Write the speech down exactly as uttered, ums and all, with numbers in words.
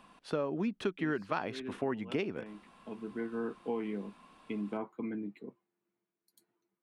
So we took your advice before you gave it. Of the river Oyo in Valcamonnico.